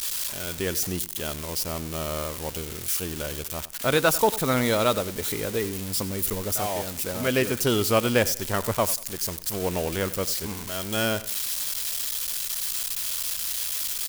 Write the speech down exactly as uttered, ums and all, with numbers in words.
dels nicken och sen var det friläget här. Ja, det där skott kan han göra, David de Gea. Det är ju ingen som har ifrågasatt ja, egentligen. Med lite tur så hade Leicester kanske haft liksom två noll helt plötsligt. Mm. Men...